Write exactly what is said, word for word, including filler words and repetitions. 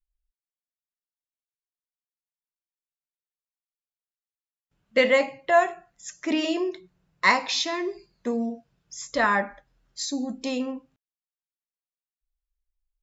Director screamed action to start shooting.